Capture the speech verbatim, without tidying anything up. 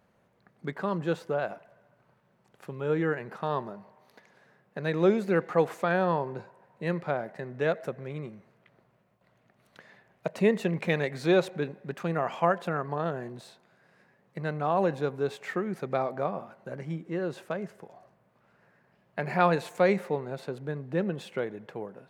become just that, familiar and common. And they lose their profound impact and depth of meaning. A tension can exist be- between our hearts and our minds in the knowledge of this truth about God, that He is faithful, and how His faithfulness has been demonstrated toward us.